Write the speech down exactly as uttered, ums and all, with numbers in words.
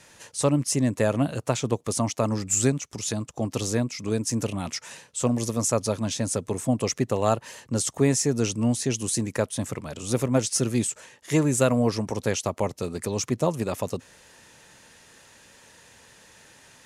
Só na medicina interna, a taxa de ocupação está nos duzentos por cento, com trezentos doentes internados. São números avançados à Renascença por fonte hospitalar, na sequência das denúncias do Sindicato dos Enfermeiros. Os enfermeiros de serviço realizaram hoje um protesto à porta daquele hospital devido à falta de